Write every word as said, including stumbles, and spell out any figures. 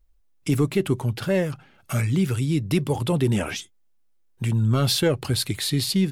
évoquait au contraire un lévrier débordant d'énergie. D'une minceur presque excessive,